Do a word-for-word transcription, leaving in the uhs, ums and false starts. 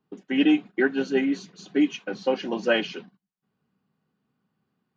with feeding, ear disease, speech and socialization.